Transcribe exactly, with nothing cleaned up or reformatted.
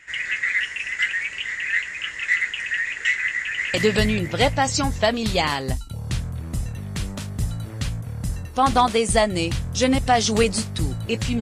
est devenue une vraie passion familiale. Pendant des années, je n'ai pas joué du tout, et puis